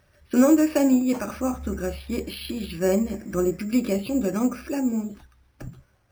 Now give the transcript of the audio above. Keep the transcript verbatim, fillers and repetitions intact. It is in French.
Son nom de famille est parfois orthographié Schijven dans les publications de langue flamande.